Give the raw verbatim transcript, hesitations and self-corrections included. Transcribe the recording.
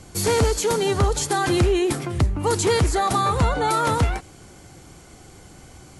Սերը չունի ոչ տարիք, ոչ էլ ժամանակ